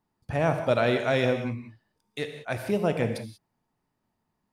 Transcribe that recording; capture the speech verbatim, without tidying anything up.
path, but I I am it, I feel like I'm